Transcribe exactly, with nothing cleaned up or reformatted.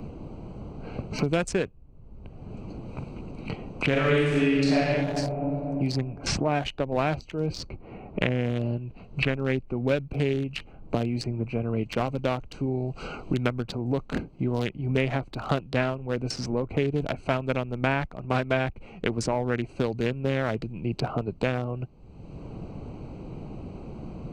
So that's it. Generate the tags using slash double asterisk, and generate the web page by using the Generate JavaDoc tool. Remember to look. You, you may have to hunt down where this is located. I found that on the Mac. On my Mac, it was already filled in there. I didn't need to hunt it down.